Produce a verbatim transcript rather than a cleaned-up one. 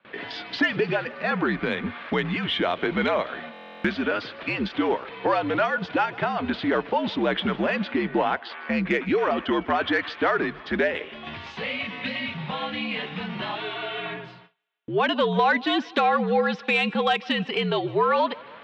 Save big on everything when you shop at Menards. Visit us in-store or on menards dot com to see our full selection of landscape blocks and get your outdoor project started today. Save big money at Menards. One of the largest Star Wars fan collections in the world